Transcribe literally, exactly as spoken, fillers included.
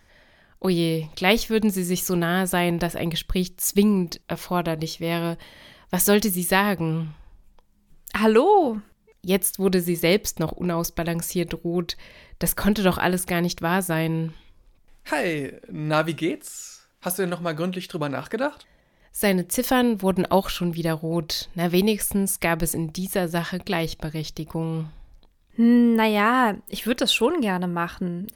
Oh je, gleich würden sie sich so nahe sein, dass ein Gespräch zwingend erforderlich wäre. Was sollte sie sagen? Hallo! Jetzt wurde sie selbst noch unausbalanciert rot. Das konnte doch alles gar nicht wahr sein. Hi, na, wie geht's? Hast du denn noch mal gründlich drüber nachgedacht? Seine Ziffern wurden auch schon wieder rot. Na, wenigstens gab es in dieser Sache Gleichberechtigung. Hm, naja, ich würde das schon gerne machen.